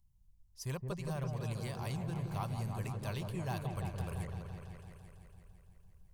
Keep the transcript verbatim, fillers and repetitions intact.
சிலப்பதிகாரம் முதலிய ஐம்பெரும் காவியங்களை தலைகீழாக படித்தவர்கள்.